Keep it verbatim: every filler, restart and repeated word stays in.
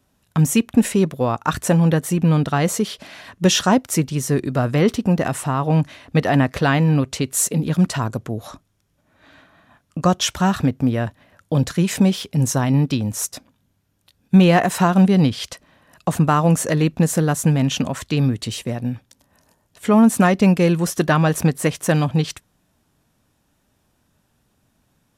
Am siebten Februar achtzehnhundertsiebenunddreißig beschreibt sie diese überwältigende Erfahrung mit einer kleinen Notiz in ihrem Tagebuch. Gott sprach mit mir und rief mich in seinen Dienst. Mehr erfahren wir nicht. Offenbarungserlebnisse lassen Menschen oft demütig werden. Florence Nightingale wusste damals mit sechzehn noch nicht,